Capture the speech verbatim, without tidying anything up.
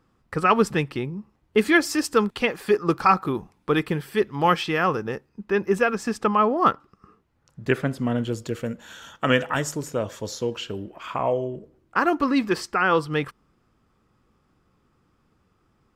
Because I was thinking, if your system can't fit Lukaku, but it can fit Martial in it, then is that a system I want? Different managers, different. I mean, I still say for Solskjaer, how... I don't believe the styles make...